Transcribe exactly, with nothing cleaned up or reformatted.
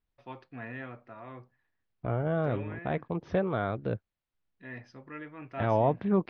foto com ela e tal. Ah, Então não vai é, acontecer nada. é só pra levantar É assim. óbvio